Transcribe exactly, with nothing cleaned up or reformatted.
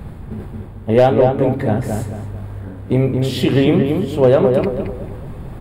היה לו פנקס עם שירים שהוא היה מתאים.